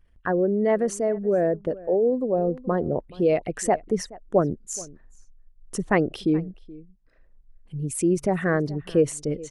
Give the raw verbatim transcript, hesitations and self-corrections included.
I will never say a word that all the world might not hear, except this once, to thank you. And he seized her hand and kissed it.